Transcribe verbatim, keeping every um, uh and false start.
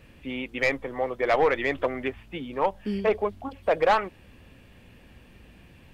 si diventa il mondo del lavoro, diventa un destino, mm. e con questa grande